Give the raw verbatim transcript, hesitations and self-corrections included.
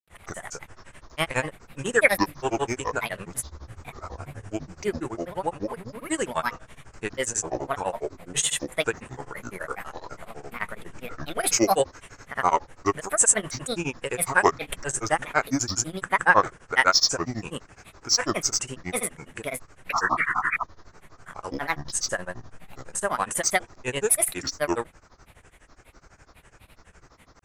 And neither of us will be the items. Do what we really want is what I call thing right here. In which will have the first seventeen is hard because that is a unique factor at seventeen. The second sixteen isn't because eleven, seven, and so on. So in this case, the